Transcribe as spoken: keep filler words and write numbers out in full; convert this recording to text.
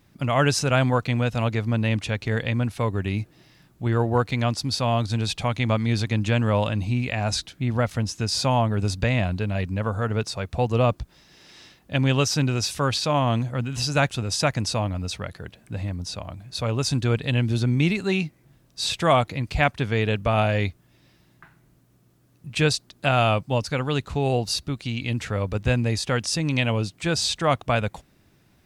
an artist that I'm working with, and I'll give him a name check here, Eamon Fogarty. We were working on some songs and just talking about music in general, and he asked, he referenced this song or this band, and I'd never heard of it, so I pulled it up, and we listened to this first song, or this is actually the second song on this record, the Hammond song. So I listened to it, and I was immediately struck and captivated by just, uh, well, it's got a really cool, spooky intro, but then they start singing, and I was just struck by the